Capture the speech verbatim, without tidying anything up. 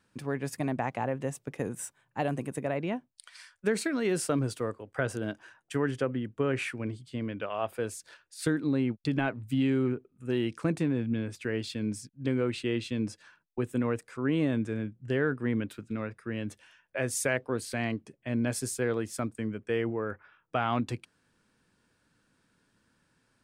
we're just going to back out of this because I don't think it's a good idea? There certainly is some historical precedent. George W. Bush, when he came into office, certainly did not view the Clinton administration's negotiations with the North Koreans and their agreements with the North Koreans as sacrosanct and necessarily something that they were bound to